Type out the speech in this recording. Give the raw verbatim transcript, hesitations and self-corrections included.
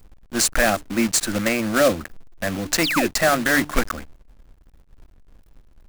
This path leads to the main road and will take you to town very quickly.